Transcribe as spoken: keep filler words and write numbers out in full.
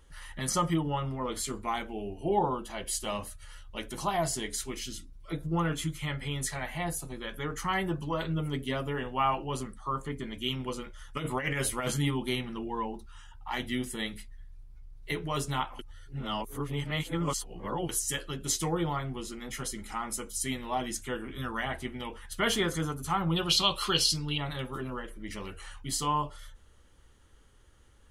And some people want more like survival horror type stuff, like the classics, which is like one or two campaigns kind of had stuff like that. They were trying to blend them together, and while it wasn't perfect and the game wasn't the greatest Resident Evil game in the world, I do think it was not, you know, for me making the world. Like the storyline was an interesting concept, seeing a lot of these characters interact, even though, especially because at the time we never saw Chris and Leon ever interact with each other. We saw